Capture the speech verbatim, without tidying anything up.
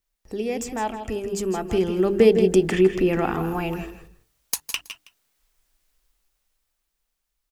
Liet mar piny Jumapil nobedi digri piero ang'wen.